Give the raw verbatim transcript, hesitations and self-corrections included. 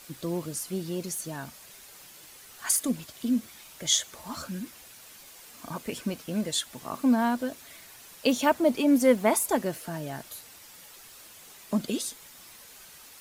Und Doris wie jedes Jahr: »Hast du mit ihm gesprochen?« Ob ich mit ihm gesprochen habe? Ich habe mit ihm Silvester gefeiert. Und ich?